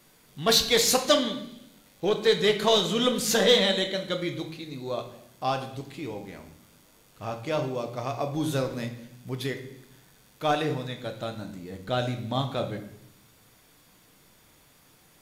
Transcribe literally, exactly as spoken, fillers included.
मशके सतम होते देखो, जुल्म सहे हैं लेकिन कभी दुखी नहीं हुआ, आज दुखी हो गया हूं। कहा क्या हुआ? कहा अबू जर ने मुझे काले होने का ताना दिया है, काली मां का बेटा।